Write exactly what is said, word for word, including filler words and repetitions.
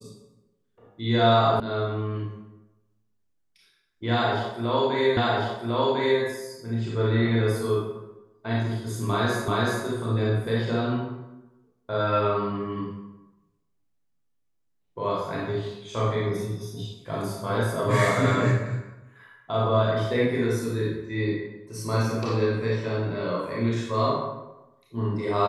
Ja, ähm ja, ich glaube ja, ich glaube jetzt, wenn ich überlege, dass so eigentlich das meist meiste von den Fächern, ähm boah, ist eigentlich shocking, dass ich das nicht ganz weiß, aber, ähm aber ich denke, dass so die die das meiste von den Fächern, äh, auf Englisch war und die ha